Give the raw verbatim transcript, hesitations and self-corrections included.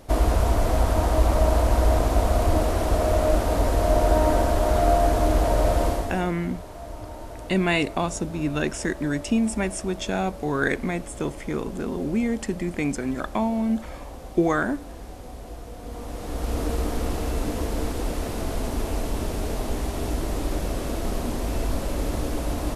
Um, it might also be like certain routines might switch up, or it might still feel a little weird to do things on your own, or